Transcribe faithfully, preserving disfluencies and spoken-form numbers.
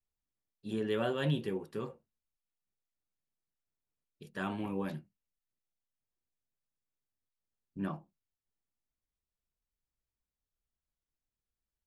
¿Y el de Bad Bunny te gustó? Estaba muy bueno. No.